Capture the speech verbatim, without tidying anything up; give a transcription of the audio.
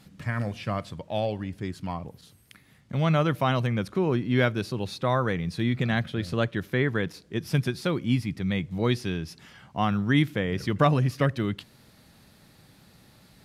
panel shots of all reface models. And one other final thing that's cool, you have this little star rating, so you can actually select your favorites. It, since it's so easy to make voices on Reface, you'll probably start to